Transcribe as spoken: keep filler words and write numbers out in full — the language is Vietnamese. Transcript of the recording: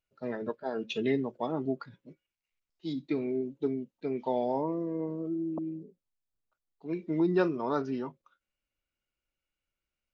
càng ngày nó càng trở nên nó quá là vô cảm ấy. Thì tưởng từng từng có có cái nguyên nhân nó là gì không?